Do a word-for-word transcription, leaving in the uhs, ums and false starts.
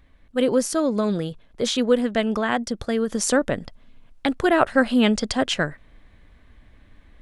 but it was so lonely that she would have been glad to play with a serpent, and put out her hand to touch her.